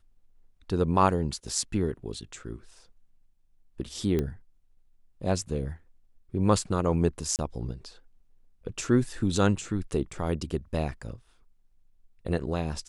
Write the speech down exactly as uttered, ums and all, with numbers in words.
To the moderns, the spirit was a truth. But here, as there, we must not omit the supplement, a truth whose untruth they tried to get back of. And at last